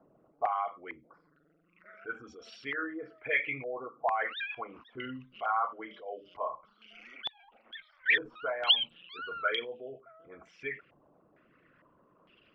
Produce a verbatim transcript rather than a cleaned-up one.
five weeks. This is a serious pecking order fight between two five-week-old pups. This sound is available in six